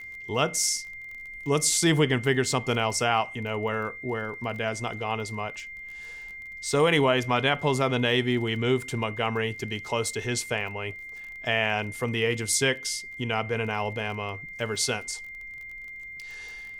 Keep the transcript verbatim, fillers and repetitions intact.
let's let's see if we can figure something else out, you know, where where my dad's not gone as much. So anyways, my dad pulls out of the Navy. We moved to Montgomery to be close to his family. And from the age of six, you know, I've been in Alabama ever since.